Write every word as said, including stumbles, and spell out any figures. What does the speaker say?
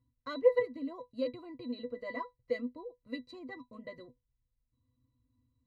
అభివృద్ధిలో ఎటువంటి నిలుపుదల, తెంపు, విచ్ఛేదం ఉండదు.